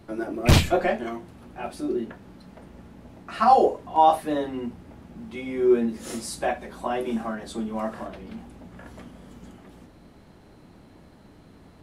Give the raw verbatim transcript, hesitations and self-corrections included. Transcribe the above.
on that much. Okay. You know? Absolutely. How often do you in inspect the climbing harness when you are climbing?